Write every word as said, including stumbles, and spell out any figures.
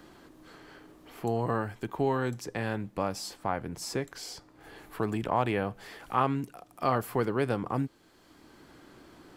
for the chords and bus five and six for lead audio, um, or for the rhythm. I'm